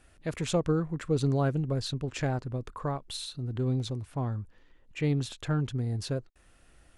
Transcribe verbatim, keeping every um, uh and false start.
After supper, which was enlivened by simple chat about the crops and the doings on the farm, James turned to me and said,